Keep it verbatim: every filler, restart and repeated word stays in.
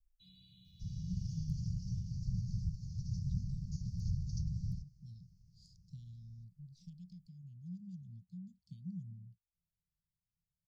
Thì hai cái cây câu này nó giống như là một cái bước chuyển mình